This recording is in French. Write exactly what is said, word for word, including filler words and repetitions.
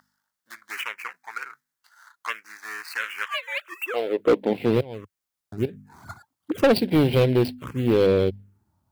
Ligue des Champions quand même, comme disait Serge Germain. On répète ton sujet, on va. Ça aussi que j'aime l'esprit... Euh...